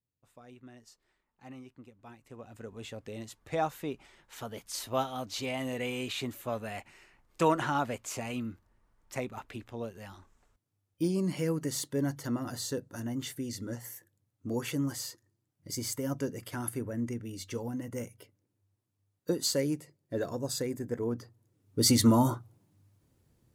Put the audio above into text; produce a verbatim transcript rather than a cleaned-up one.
five minutes, and then you can get back to whatever it was you're doing. It's perfect for the Twitter generation, for the don't have a time type of people out there. Ian held the spoon of tomato soup an inch from his mouth, motionless, as he stared out the cafe window with his jaw on the deck. Outside, at the other side of the road, was his ma.